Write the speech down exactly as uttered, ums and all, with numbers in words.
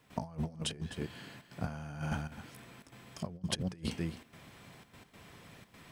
I wanted, uh, I wanted the, the